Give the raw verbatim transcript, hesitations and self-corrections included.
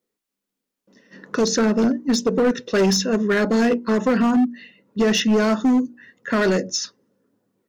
Kosova is the birthplace of Rabbi Avraham Yeshayahu Karelitz.